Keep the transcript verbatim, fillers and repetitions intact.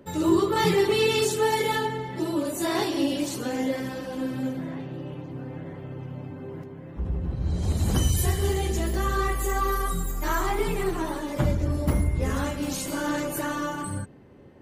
तू परमेश्वर तूच ईश्वर सकल जगाचा तारणहार तू या विश्वाचा